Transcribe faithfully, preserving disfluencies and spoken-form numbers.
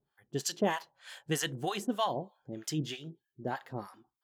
just to chat, visit voice of all m t g dot com.